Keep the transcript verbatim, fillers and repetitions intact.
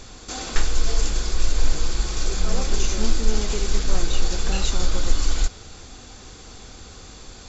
почему ты меня перебиваешь? Я только начала говорить.